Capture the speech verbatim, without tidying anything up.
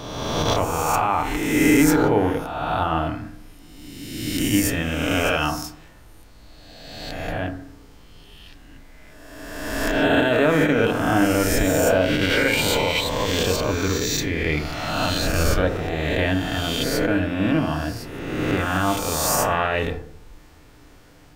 Ah, these are called um, e's and vowels. Okay. Uh, the other thing that I'm noticing is that the impression box is probably just a little bit too big. I'm just going to select it again, and I'm just going to minimize the amount of side